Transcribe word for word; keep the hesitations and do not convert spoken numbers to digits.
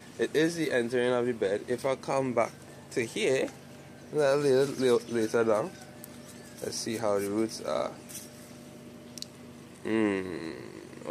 It is the entering of the bed. If I come back to here, a little, little later down, let's see how the roots are. Hmm.